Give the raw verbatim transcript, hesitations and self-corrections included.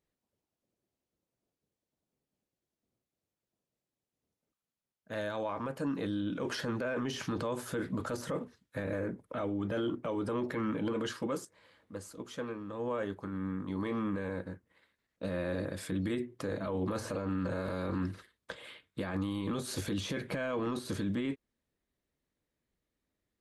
آه، هو عامة الاوبشن ده مش متوفر بكثرة. آه، او ده او ده ممكن اللي انا بشوفه بس. بس اوبشن ان هو يكون يومين آه، آه، في البيت، آه، او مثلا آم، يعني نص في الشركة ونص في البيت.